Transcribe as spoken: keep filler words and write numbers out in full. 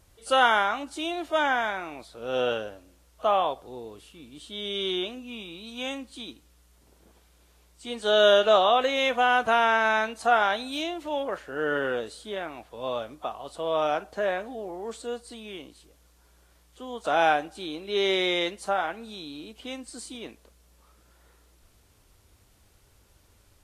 藏经方神，道不虚心语言记。今至乐力法坛，禅音佛时，相分宝川，腾五十之云下，主赞金莲，禅一天之心。